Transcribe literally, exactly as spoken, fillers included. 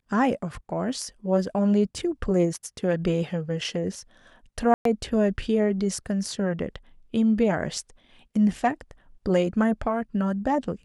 I, of course, was only too pleased to obey her wishes, tried to appear disconcerted, embarrassed, in fact, played my part not badly.